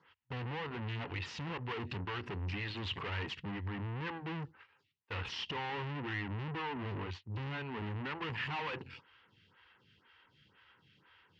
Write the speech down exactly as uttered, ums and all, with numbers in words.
But more than that, we celebrate the birth of Jesus Christ. We remember the story. We remember what was done. We remember how it